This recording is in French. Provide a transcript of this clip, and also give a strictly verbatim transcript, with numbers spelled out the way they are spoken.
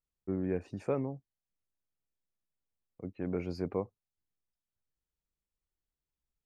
Euh, Il y a FIFA, non? Ok, bah je sais pas.